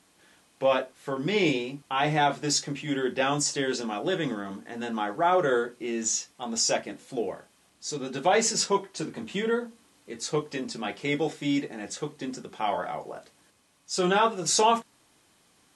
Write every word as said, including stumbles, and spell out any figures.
But for me, I have this computer downstairs in my living room, and then my router is on the second floor. So the device is hooked to the computer, it's hooked into my cable feed, and it's hooked into the power outlet. So now that the software